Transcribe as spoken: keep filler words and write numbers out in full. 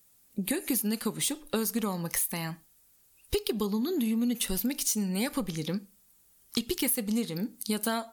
Gökyüzüne kavuşup özgür olmak isteyen. Peki balonun düğümünü çözmek için ne yapabilirim? İpi kesebilirim ya da